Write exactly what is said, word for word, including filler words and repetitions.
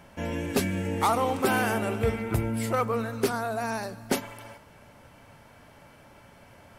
I don't mind a little trouble in my life.